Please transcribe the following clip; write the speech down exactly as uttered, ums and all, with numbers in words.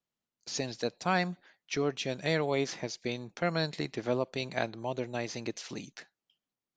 Since that time, Georgian Airways has been permanently developing and modernizing its fleet.